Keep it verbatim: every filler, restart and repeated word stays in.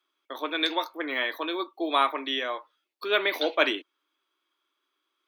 แต่คนจะนึกว่าเป็นยังไงคนนึกว่ากูมาคนเดียวเพื่อนไม่ครบอ่ะดิ